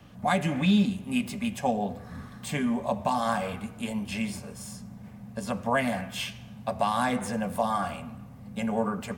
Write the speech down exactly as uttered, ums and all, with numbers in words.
Why do we need to be told to abide in Jesus? As a branch abides in a vine in order to